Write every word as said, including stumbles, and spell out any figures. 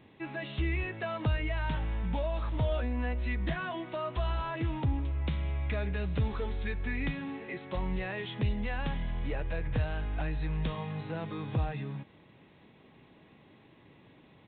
Защита моя, Бог мой, на Тебя уповаю. Когда Духом Святым исполняешь меня, я тогда о земном забываю.